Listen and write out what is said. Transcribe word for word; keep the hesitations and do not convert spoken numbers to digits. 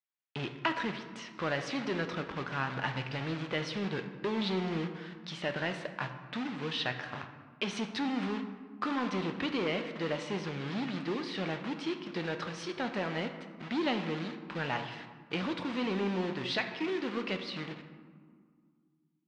Et à très vite pour la suite de notre programme avec la méditation de Eugénie qui s'adresse à tous vos chakras. Et c'est tout nouveau. Commandez le P D F de la saison Libido sur la boutique de notre site internet be lively point life et retrouvez les mémos de chacune de vos capsules.